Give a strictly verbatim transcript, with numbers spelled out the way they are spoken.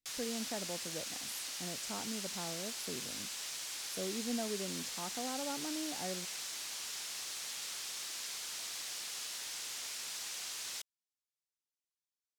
pretty incredible to witness, and it taught me the power of saving. So even though we didn't talk a lot about money, I